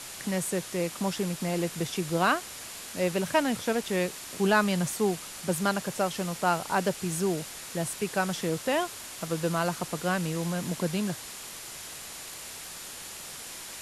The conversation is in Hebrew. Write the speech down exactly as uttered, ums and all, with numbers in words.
כנסת כמו שהיא מתנהלת בשגרה, ולכן אני חושבת שכולם ינסו בזמן הקצר שנותר עד הפיזור להספיק כמה שיותר, אבל במהלך הפגרה הם יהיו מוקדים לכך.